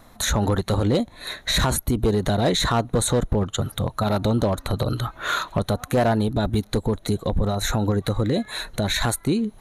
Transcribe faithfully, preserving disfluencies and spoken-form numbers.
সংঘটিত হলে শাস্তি বেড়ে দাঁড়ায় সাত বছর পর্যন্ত কারাদণ্ড অর্থদণ্ড। অর্থাৎ কেরানি বা বৃত্ত কর্তৃক অপরাধ সংঘটিত হলে তার শাস্তি